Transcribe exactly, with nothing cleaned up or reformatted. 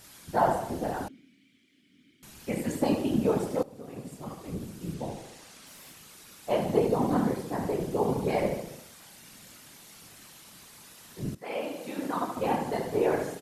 does to them is the same thing you're still doing something to people. And they don't understand, they don't get it. They do not get that they are